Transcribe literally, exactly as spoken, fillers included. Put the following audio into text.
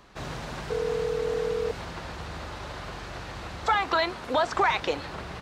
Franklin, what's cracking?